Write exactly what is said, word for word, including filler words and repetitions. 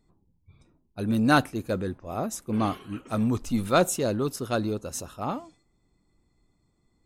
על מנת לקבל פרס, כלומר, המוטיבציה לא צריכה להיות השכר,